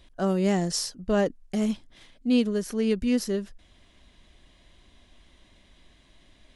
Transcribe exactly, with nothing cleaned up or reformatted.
Oh, yes, but, eh, needlessly abusive.